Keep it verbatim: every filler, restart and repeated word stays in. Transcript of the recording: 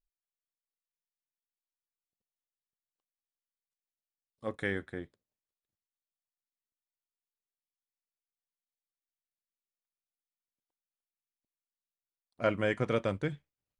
Ok, ok. ¿Al médico tratante?